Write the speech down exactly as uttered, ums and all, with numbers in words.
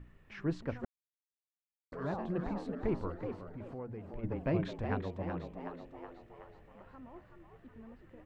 Shriska wrapped in a piece of paper before they paid the banks to handle the money.